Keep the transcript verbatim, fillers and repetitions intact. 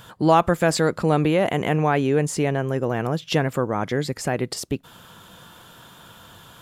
Law professor at Columbia and N Y U and C N N legal analyst Jennifer Rogers, excited to speak.